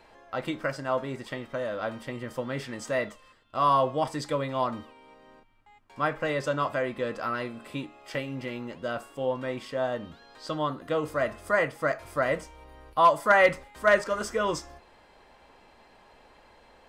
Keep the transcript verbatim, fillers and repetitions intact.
I keep pressing L B to change player. I'm changing formation instead. Oh, what is going on? My players are not very good, and I keep changing the formation. Someone, go Fred. Fred, Fred, Fred. Oh, Fred. Fred's got the skills.